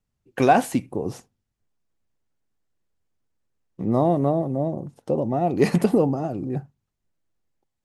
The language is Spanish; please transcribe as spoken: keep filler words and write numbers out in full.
Clásicos. No, no, no, todo mal, ya, todo mal, ya.